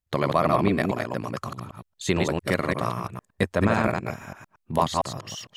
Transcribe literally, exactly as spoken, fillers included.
Olen varma minne olette matkalla. Sinulle kerrotaan, että määränä vastaus